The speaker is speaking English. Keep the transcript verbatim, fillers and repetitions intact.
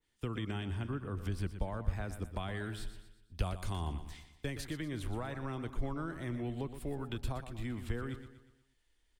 thirty-nine hundred or visit barb has the buyers dot com. Thanksgiving is right around the corner, and we'll look forward to talking to you very